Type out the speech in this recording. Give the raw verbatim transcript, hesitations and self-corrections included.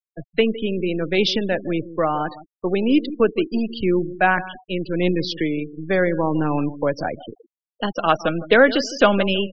the thinking, the innovation that we've brought, but we need to put the E Q back into an industry very well known for its I Q. That's awesome. There are just so many